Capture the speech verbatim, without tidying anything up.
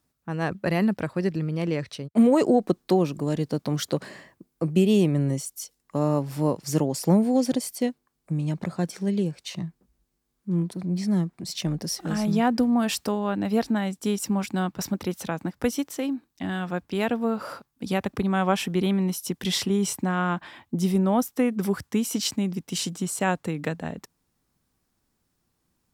Она реально проходит для меня легче. Мой опыт тоже говорит о том, что беременность, а, в взрослом возрасте у меня проходила легче. Ну, тут не знаю, с чем это А, связано. Я думаю, что, наверное, здесь можно посмотреть с разных позиций. Э, Во-первых, я так понимаю, ваши беременности пришлись на девяностые, двухтысячные, две тысячи десятые года. Это